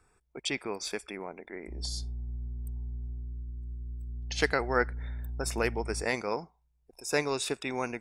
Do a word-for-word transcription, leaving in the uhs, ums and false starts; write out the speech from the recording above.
which equals fifty-one degrees. To check out work, let's label this angle. If this angle is fifty-one